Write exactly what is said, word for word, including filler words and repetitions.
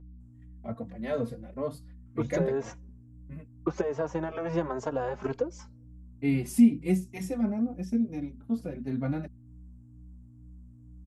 acompañados en arroz. Me ¿Ustedes, encanta. ¿Ustedes hacen algo que se llama ensalada de frutas? Eh, sí, es ese banano, es el del, justo el del banano.